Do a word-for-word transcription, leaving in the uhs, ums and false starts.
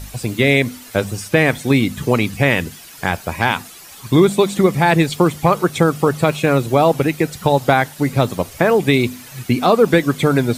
passing game as the Stamps lead twenty ten at the half. Lewis looks to have had his first punt return for a touchdown as well, but it gets called back because of a penalty. The other big return in this